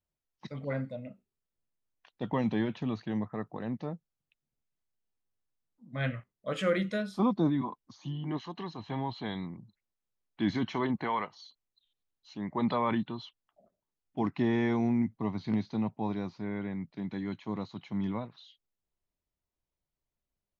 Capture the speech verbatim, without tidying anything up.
Son cuarenta, ¿no? Está cuarenta y ocho, los quieren bajar a cuarenta. Bueno, ocho horitas. Solo te digo, si nosotros hacemos en dieciocho, veinte horas, cincuenta varitos, ¿por qué un profesionista no podría hacer en treinta y ocho horas ocho mil varos?